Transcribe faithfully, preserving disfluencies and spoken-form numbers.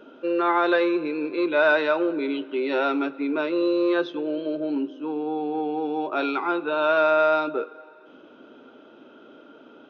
عليهم إلى يوم القيامة من يسومهم سوء العذاب